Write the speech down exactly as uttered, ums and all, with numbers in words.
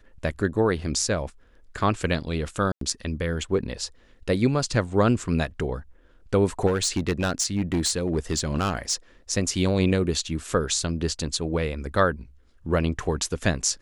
that Grigori himself confidently affirms and bears witness that you must have run from that door, though of course he did not see you do so with his own eyes, since he only noticed you first some distance away in the garden, running towards the fence.